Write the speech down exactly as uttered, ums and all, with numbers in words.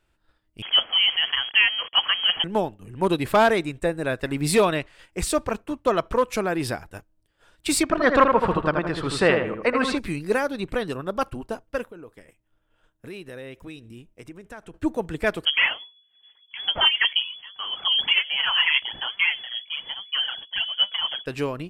Il mondo, il modo di fare e di intendere la televisione e soprattutto l'approccio alla risata. Ci si prende troppo fottutamente sul serio e non si è più in grado di prendere una battuta per quello che è. Ridere, quindi, è diventato più complicato che... stagioni